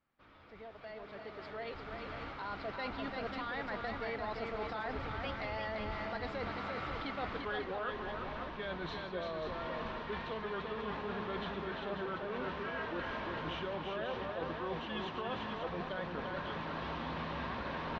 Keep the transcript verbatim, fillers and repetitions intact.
To Heal the Bay, which I think is great. Um, so I thank you for the time. I thank Dave also for the time. And like I said, keep up the great work. Again, this is uh, Big Tony Red Brew, food invention to Big Tony Red Brew with Michelle Brandt of the Grilled Cheese Crust, and we thank her.